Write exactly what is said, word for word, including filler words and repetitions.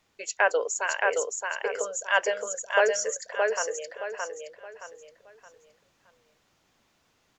adult size, adult size becomes Adam's closest companion, companion, companion, companion, companion.